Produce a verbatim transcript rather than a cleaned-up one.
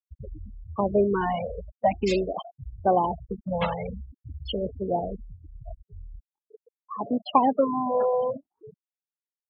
Probably my second the last of wine. Cheers to guys. Happy travels!